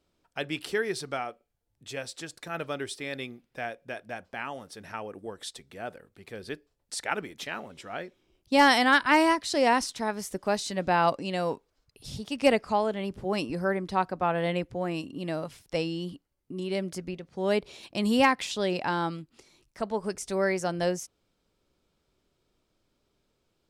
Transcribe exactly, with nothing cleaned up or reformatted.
I'd be curious about just just kind of understanding that that that balance and how it works together, because it, it's got to be a challenge, right? Yeah, and I, I actually asked Travis the question about, you know, he could get a call at any point. You heard him talk about at any point, you know, if they need him to be deployed. And he actually, um, a couple of quick stories on those.